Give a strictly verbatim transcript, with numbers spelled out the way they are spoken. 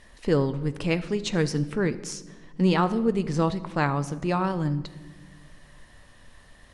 filled with carefully chosen fruits, and the other with the exotic flowers of the island.